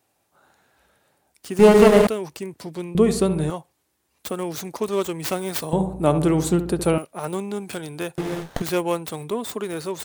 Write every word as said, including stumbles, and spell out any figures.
기대하지 않았던 웃긴 부분도 있었네요. 저는 웃음 코드가 좀 이상해서 남들 웃을 때 잘 안 웃는 편인데 두세 번 정도 소리내서 웃었습니다.